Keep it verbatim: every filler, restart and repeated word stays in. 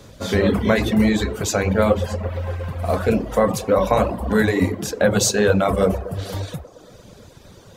Making music for Saint Cloud, I couldn't, I can't really ever see another